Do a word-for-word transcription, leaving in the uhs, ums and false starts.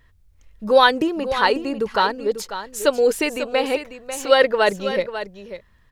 ਗੁਆਂਢੀ ਮਿਠਾਈ ਦੀ ਦੁਕਾਨ ਵਿੱਚ ਸਮੋਸੇ ਦੀ ਮਹਿਕ ਸਵਰਗ ਵਰਗੀ ਹੈ।